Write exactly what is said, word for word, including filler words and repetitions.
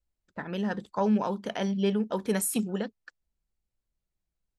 بتعملها بتقاومه او تقلله او تنسيه لك؟